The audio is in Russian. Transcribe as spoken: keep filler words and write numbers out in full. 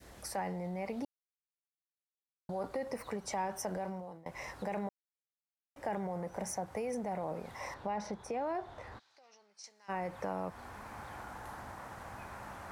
сексуальной энергии, работают и включаются гормоны. Гормоны, гормоны красоты и здоровья. Ваше тело тоже начинает